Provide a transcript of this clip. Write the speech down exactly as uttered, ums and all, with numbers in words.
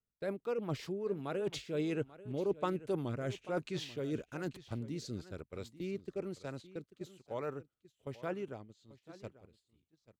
تٔمۍ کٔر مشہوٗر مرٲٹھۍ شٲعر موروپنت مہاراشٹرا کِس شٲعر اننت پھندی سٕنٛز سرپرستی تہٕ کٔرٕن سنسکرت کِس سکالر خوشحالی رام سٕنٛز تہِ سرپرستی۔